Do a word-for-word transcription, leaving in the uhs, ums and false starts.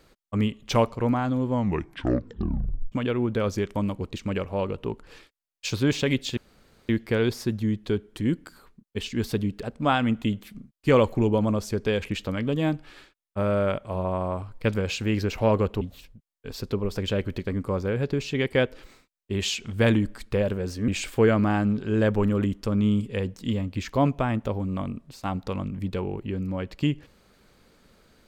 ami csak románul van, vagy csak magyarul, de azért vannak ott is magyar hallgatók. És az ő segítségükkel összegyűjtöttük, és összegyűjt, hát mármint így kialakulóban van az, hogy a teljes lista meglegyen. A kedves végzős hallgatók összetoborozták és elküldték nekünk az elérhetőségeket, és velük tervezünk, és folyamán lebonyolítani egy ilyen kis kampányt, ahonnan számtalan videó jön majd ki.